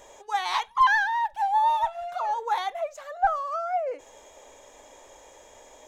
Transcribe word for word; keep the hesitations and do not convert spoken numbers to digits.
แหวนมาแกขอแหวนให้ฉันเลย